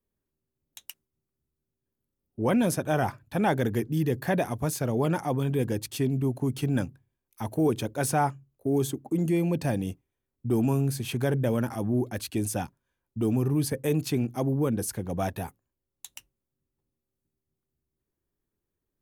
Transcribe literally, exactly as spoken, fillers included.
Wannan sadara tana gargaɗi da kada a fassara wani abu daga cikin dokokin nan a kowace ƙasa ko wasu ƙungiyoyin mutane domin su shigar da wani abu a cikinsa domin rusa 'yancin abubuwan da suka gabata.